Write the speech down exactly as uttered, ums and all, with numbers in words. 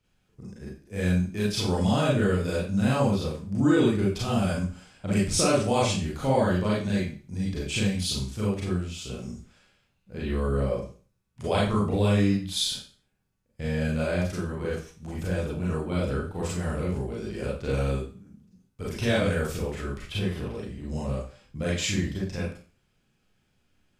And it's a reminder that now is a really good time. I mean, besides washing your car, you might need, need to change some filters and your uh, wiper blades. And uh, after if we've had the winter weather, of course we aren't over with it yet, uh, but the cabin air filter particularly, you want to make sure you get that